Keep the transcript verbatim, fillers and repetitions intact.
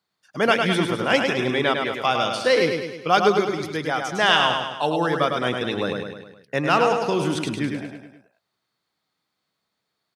I may not use them for the ninth inning. It may not be a five-out save, but I'll go get these big outs now. I'll worry about the ninth inning later. And not all closers can do that.